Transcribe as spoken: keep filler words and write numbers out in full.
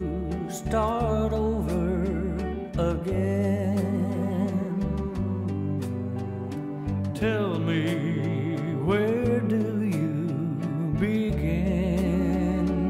Start over again. Tell me, where do you begin?